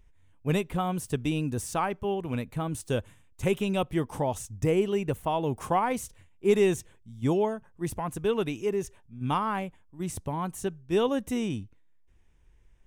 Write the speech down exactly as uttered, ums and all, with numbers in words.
When it comes to being discipled, when it comes to taking up your cross daily to follow Christ, it is your responsibility. It is my responsibility.